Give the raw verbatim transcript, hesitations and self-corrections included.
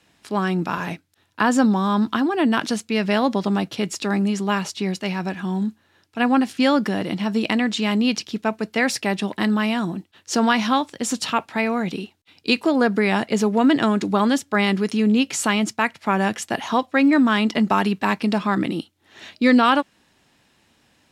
flying by. As a mom, I want to not just be available to my kids during these last years they have at home, but I want to feel good and have the energy I need to keep up with their schedule and my own. So my health is a top priority. Equilibria is a woman-owned wellness brand with unique science-backed products that help bring your mind and body back into harmony. You're not